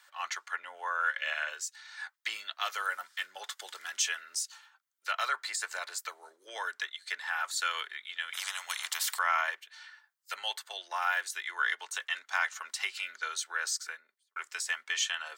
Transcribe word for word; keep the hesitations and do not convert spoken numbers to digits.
entrepreneur, as being other in, in multiple dimensions. The other piece of that is the reward that you can have. So, you know, even in what you described, the multiple lives that you were able to impact from taking those risks and sort of this ambition of